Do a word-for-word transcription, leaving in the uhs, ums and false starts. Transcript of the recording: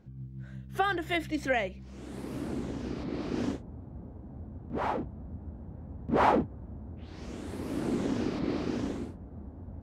Found a fifty-three.